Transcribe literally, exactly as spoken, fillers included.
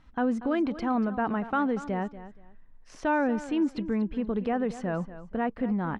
I was going to tell him about my father's death. Sorrow seems to bring people together so, but I could not.